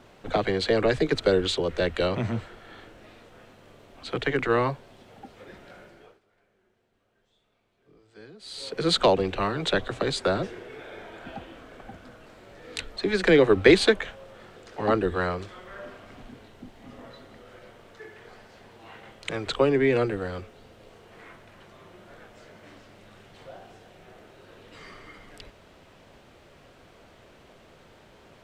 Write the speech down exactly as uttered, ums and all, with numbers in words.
copying his hand, but I think it's better just to let that go. Mm-hmm. So take a draw. This is a Scalding Tarn. Sacrifice that. See if he's going to go for basic or underground. And it's going to be an underground.